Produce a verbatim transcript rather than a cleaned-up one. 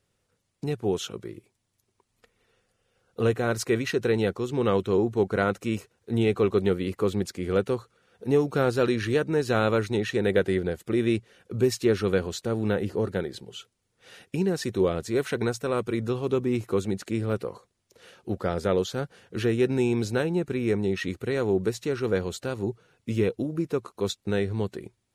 nepôsobí. Lekárske vyšetrenia kozmonautov po krátkych niekoľkodňových kozmických letoch neukázali žiadne závažnejšie negatívne vplyvy bezťažového stavu na ich organizmus. Iná situácia však nastala pri dlhodobých kozmických letoch. Ukázalo sa, že jedným z najnepríjemnejších prejavov bezťažového stavu je úbytok kostnej hmoty.